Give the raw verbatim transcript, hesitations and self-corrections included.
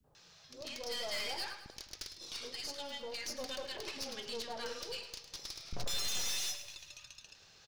ये जल जाएगा तो इसको मैं गैस को बंद करके इसमें नीचे डाल दूंगी।